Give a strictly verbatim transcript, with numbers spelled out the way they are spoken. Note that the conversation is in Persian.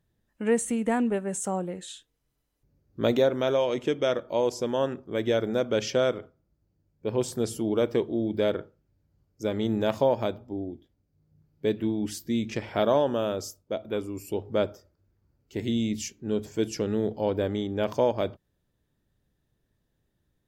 رسیدن به وصالش. مگر ملائکه بر آسمان وگرنه بشر، به حسن صورت او در زمین نخواهد بود. به دوستی که حرام است بعد از او صحبت، که هیچ نطفه چنو آدمی نخواهد.